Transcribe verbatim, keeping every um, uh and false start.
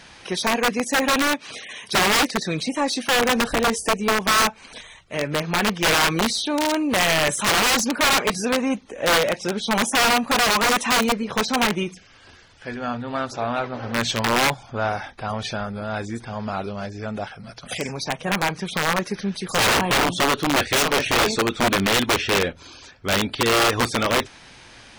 کشور رادیو تهران. جناب توتونچی تشریف آوردن داخل استودیو و مهمان گرامیشون سلام عرض میکنم. اجازه بدید ابتدا به شما سلام کنم. آقای طیبی خوش آمدید. خیلی ممنون. منم سلام عرض میکنم خدمت شما و تمام شنوندگان عزیز، تمام مردم عزیزان در خدمتتون. خیلی متشکرم. همینطور شما آقای توتونچی خوش آمدید. صبحتون بخیر باشه، صبحتون به میل باشه و اینکه حسین آقای